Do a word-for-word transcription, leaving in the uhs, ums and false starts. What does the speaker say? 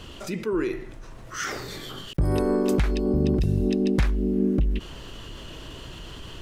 Deeper read.